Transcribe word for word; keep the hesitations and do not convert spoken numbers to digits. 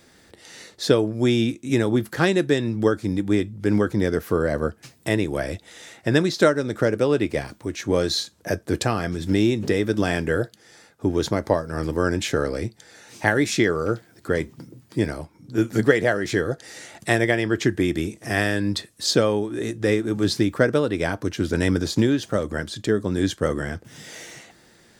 So we, you know, we've kind of been working, we had been working together forever anyway. And then we started on the Credibility Gap, which was, at the time, was me and David Lander, who was my partner on Laverne and Shirley, Harry Shearer, the great, you know, the, the great Harry Shearer, and a guy named Richard Beebe. And so it, they, it was the Credibility Gap, which was the name of this news program, satirical news program.